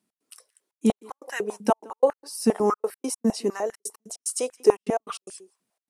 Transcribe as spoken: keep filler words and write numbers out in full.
Il compte habitants au selon l'Office national des statistiques de Géorgie.